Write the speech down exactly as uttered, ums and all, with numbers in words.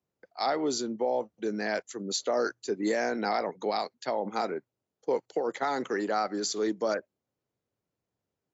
I was involved in that from the start to the end. Now, I don't go out and tell them how to put, pour concrete, obviously, but